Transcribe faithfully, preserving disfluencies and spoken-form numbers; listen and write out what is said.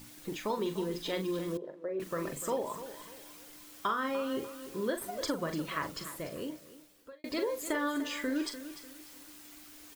control me. He was genuinely afraid for my soul. I listened to what he had to say, but it didn't sound true to me.